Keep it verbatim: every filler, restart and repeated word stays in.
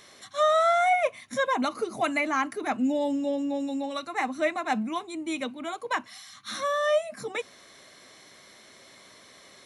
เฮ้ย คือแบบ แล้วคือคนในร้านคือแบบงง ๆ ๆ ๆ ๆ แล้วก็แบบ เฮ้ย มาแบบร่วมยินดีกับกูด้วย แล้วก็แบบ เฮ้ย คือไม่